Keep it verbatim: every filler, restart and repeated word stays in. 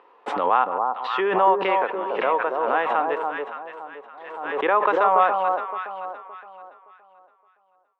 のは収納計画の平岡早苗さんです。平岡さんは